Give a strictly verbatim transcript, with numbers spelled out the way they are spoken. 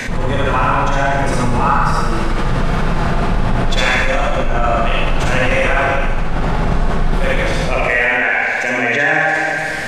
We'll get the bottom jackets and blocks and jack it up and uh, try to get it out. Figures. Okay, I'm back. Got my jack.